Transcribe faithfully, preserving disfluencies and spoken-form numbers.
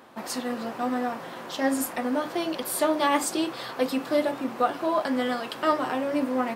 So I was like, oh my god, she has this enema thing, it's so nasty, like you put it up your butthole and then it like, oh my, I don't even want to